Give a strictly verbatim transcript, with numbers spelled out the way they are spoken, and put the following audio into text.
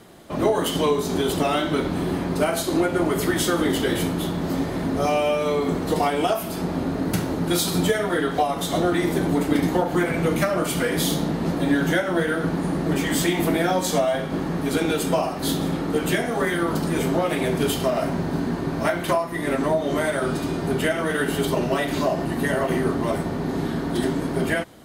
Door is closed at this time, but that's the window with three serving stations. Uh, to my left, this is the generator box underneath it, which we incorporated into a counter space. And your generator, which you've seen from the outside, is in this box. The generator is running at this time. I'm talking in a normal manner. The generator is just a light hum. You can't hardly hear it running. The, the gen